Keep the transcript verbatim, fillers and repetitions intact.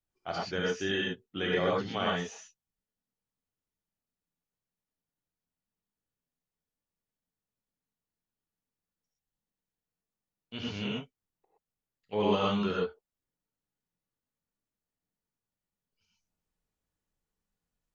Acho que deve ser legal demais. Uhum. Holanda.